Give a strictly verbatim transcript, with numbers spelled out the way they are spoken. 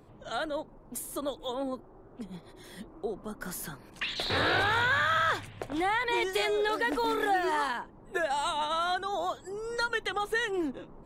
あのそのおバカさん。ああ、なめてんのかこら。あの、なめてません。